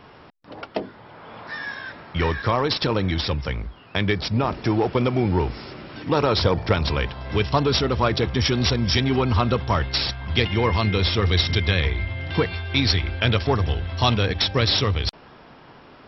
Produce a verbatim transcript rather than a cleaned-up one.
Your car is telling you something, and it's not to open the moonroof. Let us help translate. With Honda certified technicians and genuine Honda parts. Get your Honda service today. Quick, easy, and affordable. Honda Express service.